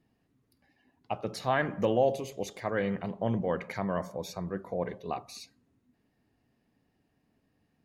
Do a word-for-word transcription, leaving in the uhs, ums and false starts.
At the time, the Lotus was carrying an onboard camera for some recorded laps.